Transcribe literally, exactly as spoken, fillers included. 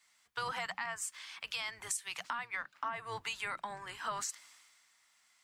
Bluehead, as again this week I'm your I will be your only host.